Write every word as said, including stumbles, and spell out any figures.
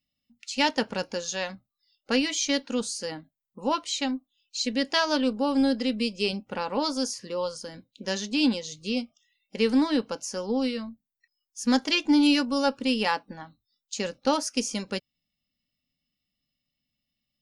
чья-то протеже, поющие трусы. В общем, щебетала любовную дребедень про розы, слезы, дожди не жди, ревную поцелую. Смотреть на нее было приятно, чертовски симпатично.